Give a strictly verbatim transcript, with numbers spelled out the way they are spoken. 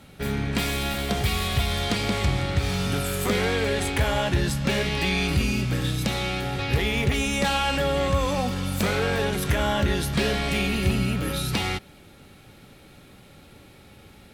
The first God is the deepest. Baby, I know. First God is the deepest.